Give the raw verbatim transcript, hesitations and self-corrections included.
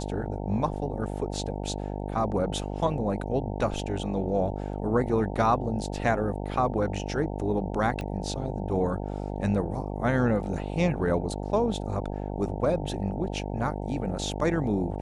that muffled our footsteps. Cobwebs hung like old dusters on the wall, a regular goblin's tatter of cobwebs draped the little bracket inside the door, and the wrought iron of the handrail was closed up with webs in which not even a spider moved.